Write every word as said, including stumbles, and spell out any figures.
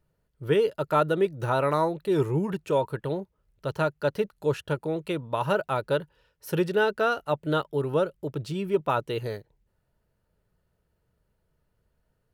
वे अकादमिक धारणाओं के रूढ़ चौखटों, तथा कथित कोष्ठकों के बाहर आकर, सृजना का अपना उर्वर उपजीव्य पाते हैं